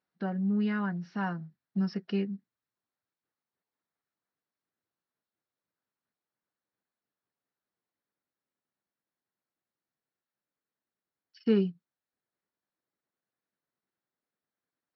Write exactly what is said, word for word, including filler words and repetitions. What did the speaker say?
espiritual muy avanzado. No sé qué. Sí,